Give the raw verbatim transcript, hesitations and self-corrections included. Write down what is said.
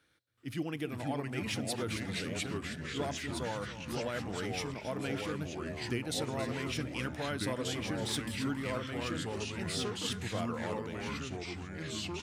If you want to get an automation specialization, your options are collaboration automation, data center automation, enterprise automation, security automation, and service provider automation.